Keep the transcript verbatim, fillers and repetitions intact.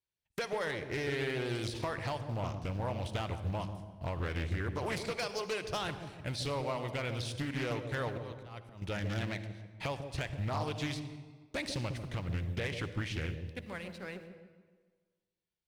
February is Heart Health Month, and we're almost out of the month already here, but we still got a little bit of time, and so uh, we've got in the studio Carol Wilcock from Dynamic Health Technologies. Thanks so much for coming in today. Sure appreciate it. Good morning, Troy.